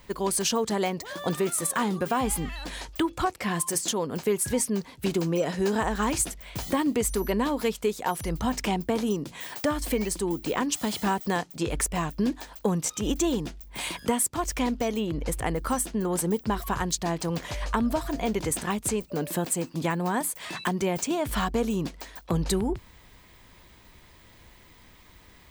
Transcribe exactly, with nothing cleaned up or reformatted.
große Showtalent und willst es allen beweisen. Du podcastest schon und willst wissen, wie du mehr Hörer erreichst? Dann bist du genau richtig auf dem Podcamp Berlin. Dort findest du die Ansprechpartner, die Experten und die Ideen. Das Podcamp Berlin ist eine kostenlose Mitmachveranstaltung am Wochenende des dreizehnten und vierzehnten Januars an der T F H Berlin. Und du?